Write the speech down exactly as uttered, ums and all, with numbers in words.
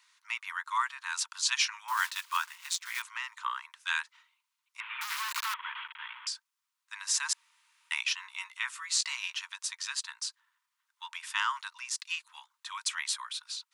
may be regarded as a position warranted by the history of mankind that, in the usual progress of things, the necessity of nation in every stage of its existence will be found at least equal to its resources.